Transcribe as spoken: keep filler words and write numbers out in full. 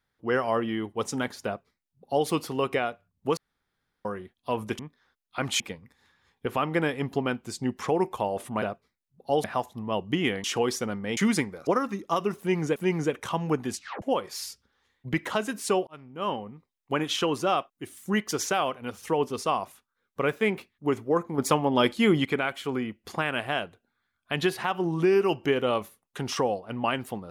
Where are you? What's the next step? Also to look at what's the story of the team I'm checking. If I'm going to implement this new protocol for my step, also health and well-being choice that I'm making, choosing this. What are the other things that things that come with this choice? Because it's so unknown, when it shows up, it freaks us out and it throws us off. But I think with working with someone like you, you can actually plan ahead and just have a little bit of control and mindfulness.